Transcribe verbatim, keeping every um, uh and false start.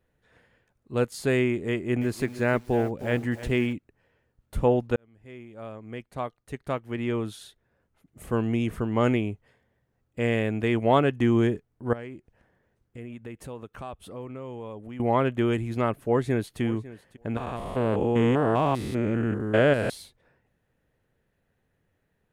let's say in this example, Andrew Tate told them, hey, uh, make talk TikTok videos for me for money, and they want to do it, right? And he, they tell the cops, oh no, uh, we want to do it, he's not forcing us to, forcing us to. And the oh, yes.